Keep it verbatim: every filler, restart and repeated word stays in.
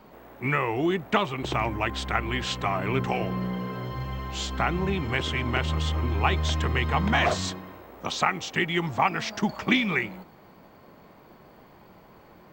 No, it doesn't sound like Stanley's style at all. Stanley Messy Messerson likes to make a mess. The Sand Stadium vanished too cleanly.